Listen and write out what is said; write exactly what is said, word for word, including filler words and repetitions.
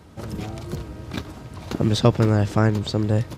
I'm just hoping that I find him someday.